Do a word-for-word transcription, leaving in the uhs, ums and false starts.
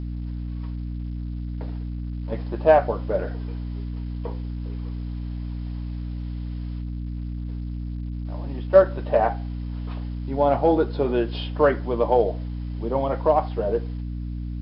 Makes the tap work better. Now when you start the tap, you want to hold it so that it's straight with the hole. We don't want to cross thread it.